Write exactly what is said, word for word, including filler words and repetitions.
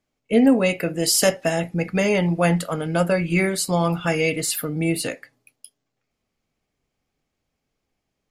In the wake of this setback, McMahon went on another years-long hiatus from music.